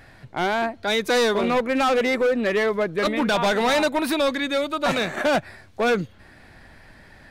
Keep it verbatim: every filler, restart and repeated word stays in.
કઈ ચાહે નોકરી ના કરી કોઈ નરે બુઢા ભાગમાં એને કોણ સી નોકરી દેવું તો તને કોઈ